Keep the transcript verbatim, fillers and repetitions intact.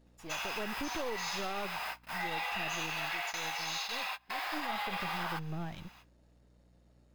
Yeah, but when people draw your casual magic diagrams, what, what do you want them to have in mind?